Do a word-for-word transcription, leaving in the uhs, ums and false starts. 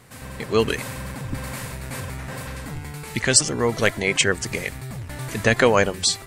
It will be. Because of the roguelike nature of the game, the deco items